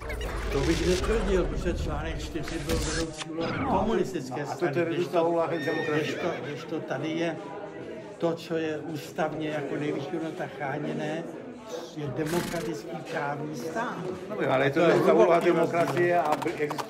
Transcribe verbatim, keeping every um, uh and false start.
To bych netvrdil, protože článek čtyři byl vedoucí úlohy komunistické strany, když to tady je to, co je ústavně jako nejvyšší hodnota chráněné, je demokratický právní stát. No, ale je to, to je úloha demokracie a existuje